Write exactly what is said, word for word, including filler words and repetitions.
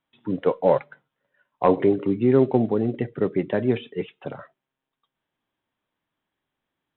punto org, aunque incluyeron componentes propietarios extra.